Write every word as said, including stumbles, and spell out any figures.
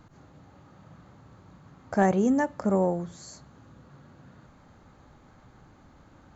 карина кроус